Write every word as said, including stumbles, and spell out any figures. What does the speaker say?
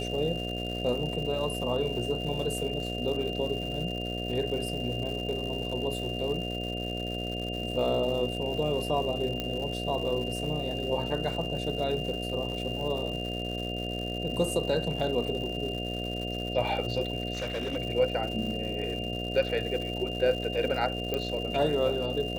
شويه، فممكن ده يأثر عليهم، بالذات ان هم لسه بينافسوا في الدوري الايطالي كمان غير باريس سان جيرمان وكده، ان هم خلصوا الدوري، فالموضوع هيبقى صعب عليهم، يعني ماتش صعب اوي. بس انا يعني لو هشجع حد هشجع انتر بصراحه، عشان هو القصه بتاعتهم حلوه كده في البطوله. صح بالظبط، كنت لسه هكلمك دلوقتي عن المدافع اللي جاب الجول ده. انت تقريبا عارف القصه ولا مش عارف؟ ايوه ايوه عارفها.